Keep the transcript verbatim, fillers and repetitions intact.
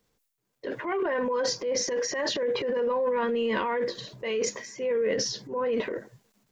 The program was the successor to the long-running arts-based series "Monitor".